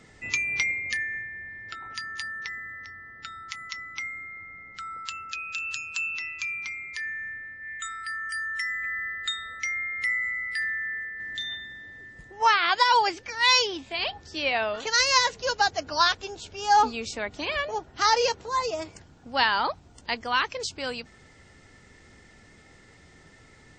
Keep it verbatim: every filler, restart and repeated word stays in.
Wow, that was great! Thank you. Can I ask you about the glockenspiel? You sure can. Well, how do you play it? Well, a glockenspiel you...